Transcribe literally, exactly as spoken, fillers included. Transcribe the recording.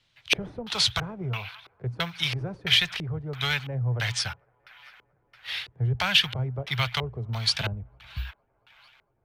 Čo som to spravil, keď som ich zase všetkých hodil do jedného vreca? Takže pán Šupa, iba, iba toľko z mojej strany.